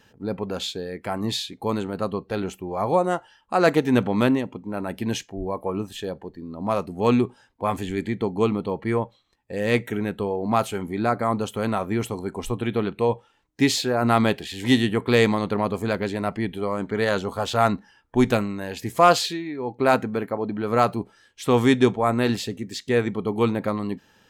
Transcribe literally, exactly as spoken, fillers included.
βλέποντας ε, κανείς εικόνες μετά το τέλος του αγώνα, αλλά και την επομένη από την ανακοίνωση που ακολούθησε από την ομάδα του Βόλου, που αμφισβητεί τον γκολ με το οποίο ε, έκρινε το μάτσο Εμβιλά, κάνοντας το ένα δύο στο ογδοηκοστό τρίτο λεπτό της αναμέτρησης. Βγήκε και ο Κλέιμαν, ο τερματοφύλακας, για να πει ότι το επηρέαζε ο Χασάν που ήταν στη φάση. Ο Κλάτεμπεργκ από την πλευρά του, στο βίντεο που ανέλησε εκεί τη σκέδη που τον γκολ είναι κανονικό,